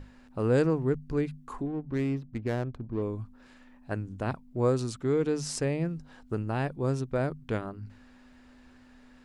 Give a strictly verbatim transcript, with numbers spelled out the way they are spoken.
A little ripply, cool breeze began to blow, and that was as good as saying the night was about done.